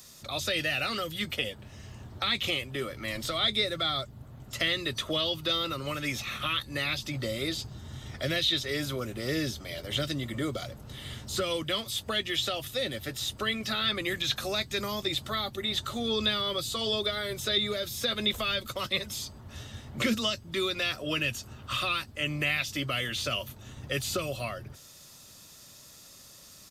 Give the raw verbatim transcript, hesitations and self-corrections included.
I'll say that. I don't know if you can. I can't do it, man. So I get about ten to twelve done on one of these hot, nasty days. And that just is what it is, man. There's nothing you can do about it. So don't spread yourself thin. If it's springtime and you're just collecting all these properties, cool, now I'm a solo guy and say you have seventy-five clients. Good luck doing that when it's hot and nasty by yourself. It's so hard.